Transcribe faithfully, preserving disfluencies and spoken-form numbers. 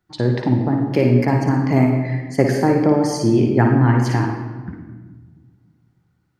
最同北京間餐廳食西多士飲奶茶